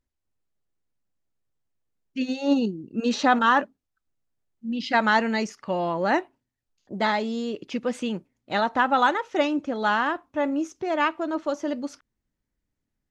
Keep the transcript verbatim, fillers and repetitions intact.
Sim, me chamaram, me chamaram na escola. Daí, tipo assim, ela tava lá na frente, lá pra me esperar quando eu fosse ele buscar.